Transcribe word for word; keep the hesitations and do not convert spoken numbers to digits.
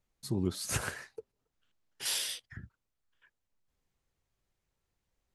oluyorsun?